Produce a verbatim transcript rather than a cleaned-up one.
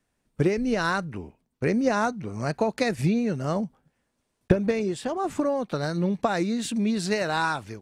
premiado, premiado, não é qualquer vinho, não. Também isso é uma afronta, né? Num país miserável,